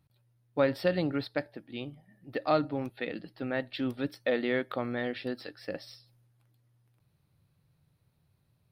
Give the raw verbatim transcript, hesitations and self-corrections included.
While selling respectably, the album failed to match Juvet's earlier commercial success.